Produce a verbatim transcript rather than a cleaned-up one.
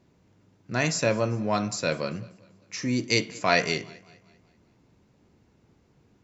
nine seven one seven three eight five eight